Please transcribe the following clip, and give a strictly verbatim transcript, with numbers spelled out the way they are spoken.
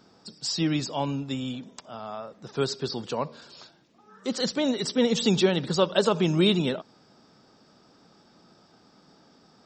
series on the uh, the first epistle of John. It's it's been it's been an interesting journey because I've, as I've been reading it,